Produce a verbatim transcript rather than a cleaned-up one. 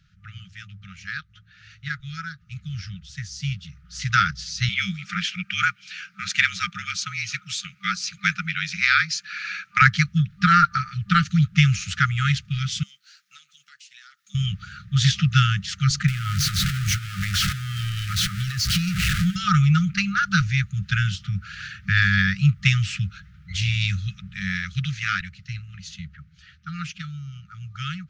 promovendo o projeto, e agora, em conjunto, CECID, cidades, C I U, infraestrutura, nós queremos a aprovação e a execução, quase cinquenta milhões de reais, para que o, tra o tráfego intenso, os caminhões possam não compartilhar com os estudantes, com as crianças, com os jovens, com as famílias que moram e não tem nada a ver com o trânsito é, intenso de é, rodoviário que tem no município. Então, acho que é um, é um ganho.